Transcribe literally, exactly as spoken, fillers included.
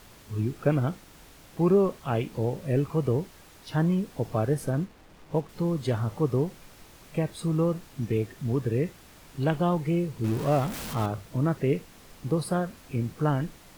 ᱦᱩᱭᱩᱜ ᱠᱟᱱᱟ ᱯᱩᱨᱟᱹ ᱟᱭ ᱳ ᱮᱞ ᱠᱚᱫᱚ ᱪᱷᱟᱹᱱᱤ ᱚᱯᱟᱨᱮᱥᱚᱱ ᱚᱠᱛᱚ ᱡᱟᱦᱟᱸ ᱠᱚᱫᱚ ᱠᱮᱯᱥᱩᱞᱚᱨ ᱵᱮᱜᱽ ᱢᱩᱫᱽᱨᱮ ᱞᱟᱜᱟᱣ ᱜᱮ ᱦᱩᱭᱩᱜᱼᱟ ᱟᱨ ᱚᱱᱟᱛᱮ ᱫᱚᱥᱟᱨ ᱤᱢᱯᱞᱟᱱᱴ